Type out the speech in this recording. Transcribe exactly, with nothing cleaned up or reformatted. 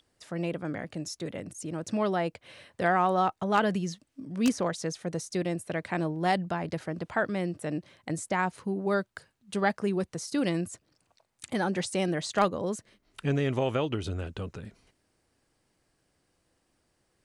for Native American students. You know, it's more like there are a lot, a lot of these resources for the students that are kind of led by different departments and, and staff who work directly with the students and understand their struggles. And they involve elders in that, don't they?